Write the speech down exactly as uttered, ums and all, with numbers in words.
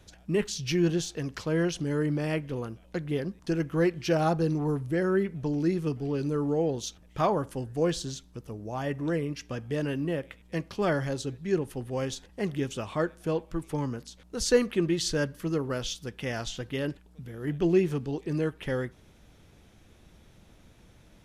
Nick's Judas and Claire's Mary Magdalene, again, did a great job and were very believable in their roles. Powerful voices with a wide range by Ben and Nick, and Claire has a beautiful voice and gives a heartfelt performance. The same can be said for the rest of the cast, again, very believable in their character.